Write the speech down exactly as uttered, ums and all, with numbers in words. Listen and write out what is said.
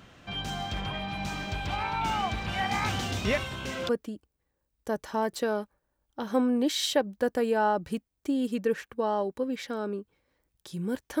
तथा च अहं निश्शब्दतया भित्तीः दृष्ट्वा उपविशामि, किमर्थम्?